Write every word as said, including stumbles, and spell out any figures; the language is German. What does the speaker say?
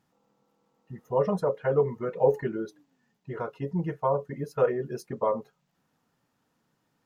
Die Forschungsabteilung wird aufgelöst, die Raketengefahr für Israel ist gebannt.